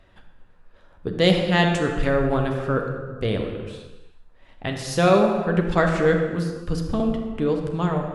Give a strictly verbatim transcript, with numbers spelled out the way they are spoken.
But they had to repair one of her balers, and so her departure was postponed till tomorrow.